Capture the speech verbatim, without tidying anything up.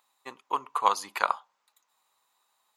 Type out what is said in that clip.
und Korsika.